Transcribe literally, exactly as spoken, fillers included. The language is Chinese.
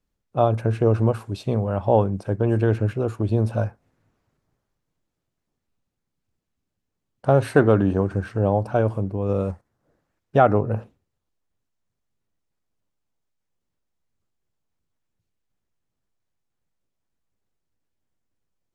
啊，城市有什么属性，然后你再根据这个城市的属性猜。它是个旅游城市，然后它有很多的亚洲人。